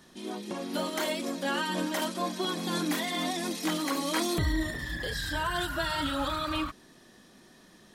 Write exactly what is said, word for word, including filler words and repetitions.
Aproveitar o meu comportamento, deixar o velho homem